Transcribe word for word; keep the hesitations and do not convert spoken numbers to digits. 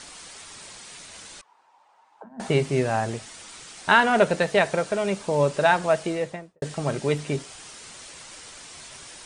Sí, sí, dale. Ah, no, lo que te decía, creo que el único trago así decente es como el whisky.